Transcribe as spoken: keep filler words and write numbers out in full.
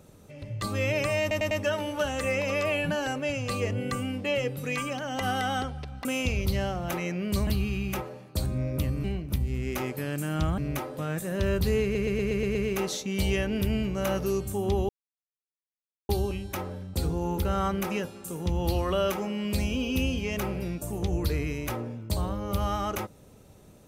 വേഗം വരേണമേ എൻ്റെ പ്രിയ മേ ഞാനെന്നും ഈ അന്യൻ ഏകനാൻ പരദേശിയെന്നതുപോൽ ലോകാന്ത്യത്തോളവും നീ എൻ കൂടെ